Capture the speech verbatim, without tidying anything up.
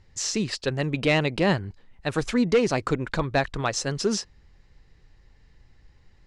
ceased and then began again, and for three days I couldn't come back to my senses.